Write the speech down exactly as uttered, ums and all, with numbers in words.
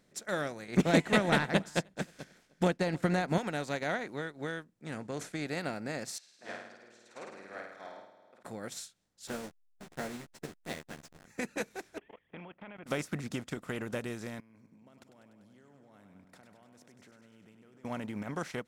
it's early. Like, relax. But then from that moment, I was like, all right, we're, we're you know, both feet in on this. And it was totally the right call, of course. So I'm proud of you, too. Hey, thanks, man. And what kind of advice would you give to a creator that is in month one, year one, kind of on this big journey? They know they want to do membership.